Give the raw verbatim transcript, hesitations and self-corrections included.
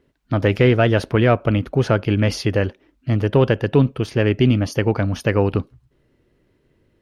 Nad ei käi väljaspool Jaapanit kusagil messidel, nende toodete tuntus levib inimeste kogemuste kaudu.